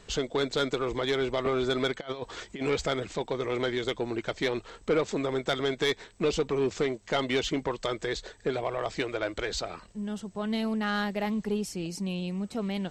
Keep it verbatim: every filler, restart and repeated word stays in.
se encuentra entre los mayores valores del mercado y no está en el foco de los medios de comunicación, pero fundamentalmente no se producen cambios importantes en la valoración de la empresa. No supone una gran crisis, ni mucho menos.